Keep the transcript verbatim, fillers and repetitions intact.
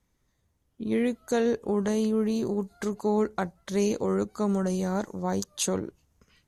இழுக்கல் உடையுழி ஊற்றுக்கோள் அற்றே ஒழுக்க முடையார் வாய்ச்சொல்